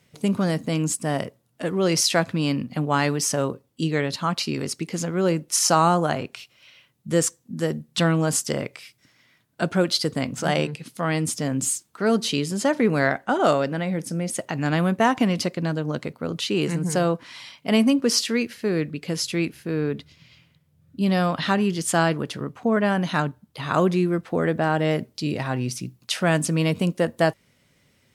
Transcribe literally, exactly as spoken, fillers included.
I think one of the things that really struck me and, and why I was so eager to talk to you is because I really saw like this, the journalistic approach to things. Like, mm-hmm. for instance, grilled cheese is everywhere. Oh, and then I heard somebody say, and then I went back and I took another look at grilled cheese. Mm-hmm. And so, and I think with street food, because street food, you know, how do you decide what to report on? How, how do you report about it? Do you, how do you see trends? I mean, I think that that